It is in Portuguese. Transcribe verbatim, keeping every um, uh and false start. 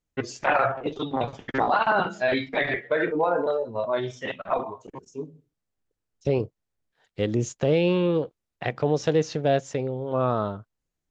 Esse cara entra numa firma lá, aí perde, perde memória, não, né? Lavagem cerebral, alguma coisa assim. Sim, eles têm. É como se eles tivessem uma